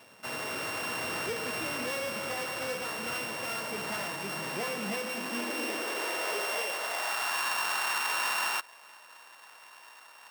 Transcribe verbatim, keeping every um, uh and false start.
This machine weighs exactly about nine thousand pounds. This is one heavy duty